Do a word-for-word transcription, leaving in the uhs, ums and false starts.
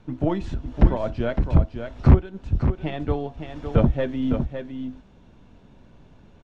voice, voice project, project couldn't, couldn't handle, handle the heavy, the heavy